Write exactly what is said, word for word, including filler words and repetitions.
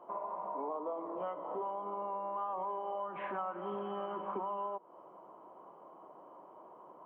ولم يكن له شريك